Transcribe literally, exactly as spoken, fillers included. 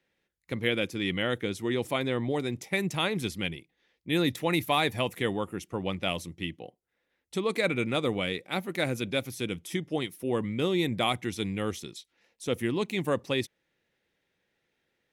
Compare that to the Americas, where you'll find there are more than ten times as many, nearly twenty-five healthcare workers per one thousand people. To look at it another way, Africa has a deficit of two point four million doctors and nurses. So if you're looking for a place